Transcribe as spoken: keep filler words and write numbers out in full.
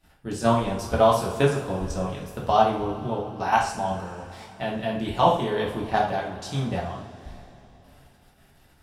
resilience, but also physical resilience. The body will, will last longer and, and be healthier if we have that routine down.